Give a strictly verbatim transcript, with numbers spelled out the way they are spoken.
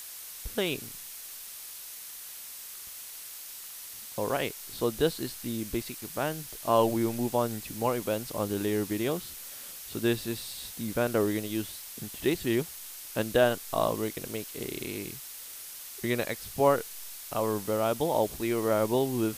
plane. Alright, so this is the basic event. Uh, we will move on into more events on the later videos. So this is the event that we're going to use in today's video, and then uh, we're going to make a we're going to export our variable, our player variable, with